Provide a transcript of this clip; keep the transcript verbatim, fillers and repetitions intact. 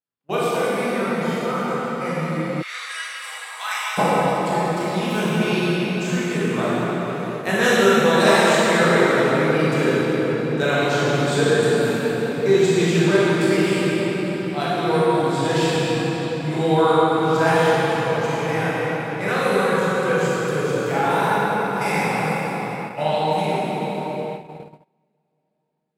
What's the bigger instructor and to even be treated right? And then the, the last area that we need to, that I want you to consider today is, is your reputation, uh, your position, your possession, what you have. In other words, does, does God have all of you?